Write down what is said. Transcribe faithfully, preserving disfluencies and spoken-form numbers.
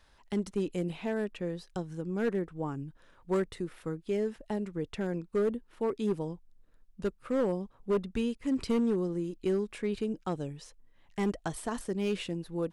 and the inheritors of the murdered one were to forgive and return good for evil, the cruel would be continually ill-treating others, and assassinations would